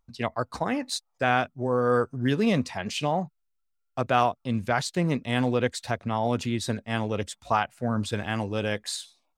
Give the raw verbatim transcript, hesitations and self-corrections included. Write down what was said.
you know, our clients that were really intentional about investing in analytics technologies and analytics platforms and analytics